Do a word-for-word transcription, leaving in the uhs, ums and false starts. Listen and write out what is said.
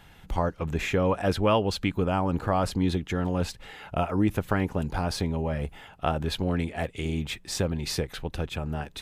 part of the show as well. We'll speak with Alan Cross, music journalist. Uh, Aretha Franklin passing away uh, this morning at age seventy-six. We'll touch on that too.